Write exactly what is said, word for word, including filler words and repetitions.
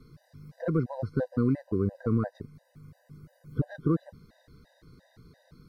Треба ж було установлювати автоматів. Тут трохи